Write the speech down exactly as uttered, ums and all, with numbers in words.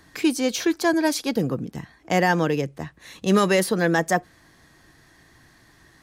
퀴즈에 출전을 하시게 된 겁니다. 에라 모르겠다. 이모부의 손을 맞잡고